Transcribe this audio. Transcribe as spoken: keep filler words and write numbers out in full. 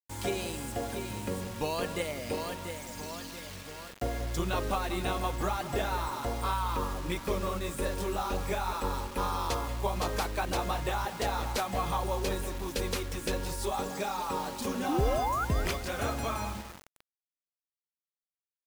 King Bode, tuna party na mabrada, ah, mikononi zetu laga, ah, kwa makaka na madada, kama hawawezi kuzimiti zetu swaga, tuna Doctor Rapa.